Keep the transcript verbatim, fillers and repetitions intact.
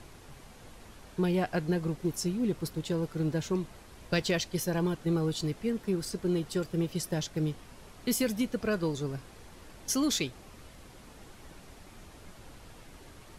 Моя одногруппница Юля постучала карандашом по чашке с ароматной молочной пенкой, усыпанной тертыми фисташками, и сердито продолжила. «Слушай».